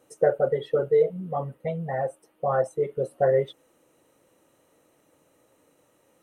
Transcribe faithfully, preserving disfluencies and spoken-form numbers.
استفاده شده ممکن است باعث گسترش